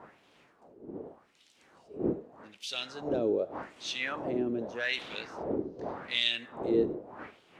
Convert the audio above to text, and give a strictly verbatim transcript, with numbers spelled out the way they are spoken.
sons of Noah, Shem, Ham, and Japheth, and it